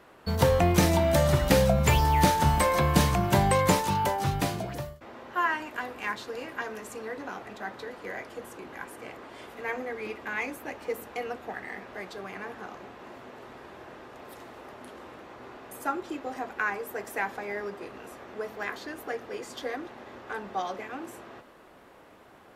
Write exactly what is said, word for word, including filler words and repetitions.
Hi, I'm Ashley. I'm the Senior Development Director here at Kids Food Basket, and I'm going to read Eyes That Kiss in the Corner by Joanna Ho. Some people have eyes like sapphire lagoons, with lashes like lace trimmed on ball gowns,